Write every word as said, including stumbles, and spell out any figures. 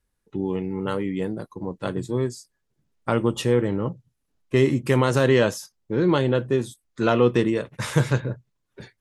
tú en una vivienda como tal. Eso es algo chévere, ¿no? ¿Qué, y qué más harías? Pues imagínate es la lotería.